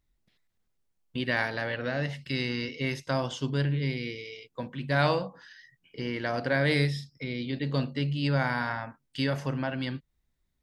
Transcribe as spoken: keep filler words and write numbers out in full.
Mira, la verdad es que he estado súper eh, complicado. Eh, la otra vez eh, yo te conté que iba, que iba a formar mi empresa.